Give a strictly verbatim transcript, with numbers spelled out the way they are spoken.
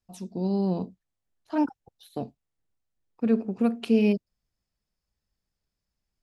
가지고 상관없어. 그리고 그렇게